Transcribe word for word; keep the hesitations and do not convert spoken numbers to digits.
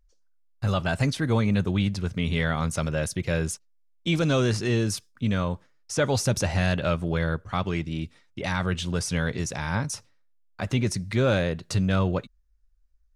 I love that. Thanks for going into the weeds with me here on some of this, because even though this is, you know, several steps ahead of where probably the the average listener is at, I think it's good to know what